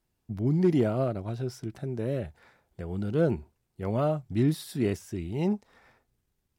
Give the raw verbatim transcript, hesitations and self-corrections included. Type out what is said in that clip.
뭔 일이야 라고 하셨을 텐데 네, 오늘은 영화 밀수에 쓰인